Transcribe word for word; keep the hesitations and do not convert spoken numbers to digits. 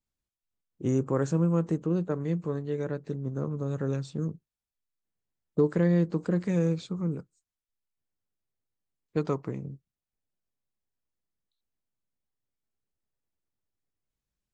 Y por esas mismas actitudes también pueden llegar a terminar una relación. ¿Tú crees, tú crees que eso es verdad? ¿Qué te opinas?